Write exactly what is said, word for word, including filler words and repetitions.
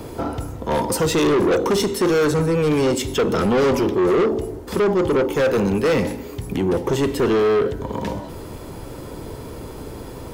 어, 사실 워크시트를 선생님이 직접 나눠주고 풀어보도록 해야 되는데 이 워크시트를 어,